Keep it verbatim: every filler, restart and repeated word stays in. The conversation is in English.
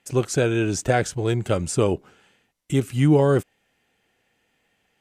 looks at it as taxable income. So if you are